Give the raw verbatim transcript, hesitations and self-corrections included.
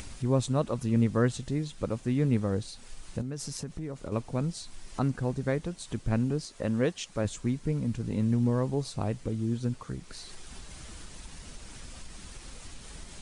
He was not of the universities, but of the universe, the Mississippi of eloquence, uncultivated, stupendous, enriched by sweeping into the innumerable side bayous and creeks.